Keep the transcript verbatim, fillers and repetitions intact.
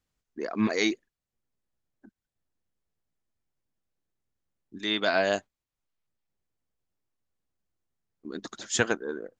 أما إيه؟ ليه بقى؟ أنت كنت بتشغل؟